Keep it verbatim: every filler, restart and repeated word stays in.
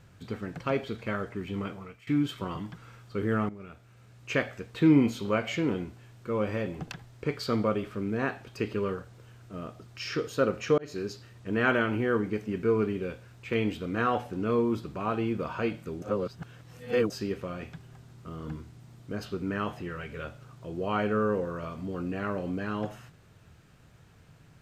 different types of characters you might want to choose from. So here I'm going to check the tune selection and go ahead and pick somebody from that particular uh, set of choices. And now down here we get the ability to change the mouth, the nose, the body, the height, the willis. Let's see if I um, mess with mouth here. I get a, a wider or a more narrow mouth.